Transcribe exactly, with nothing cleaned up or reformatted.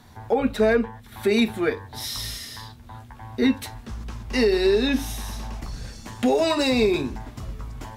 all-time favorites. It is bowling.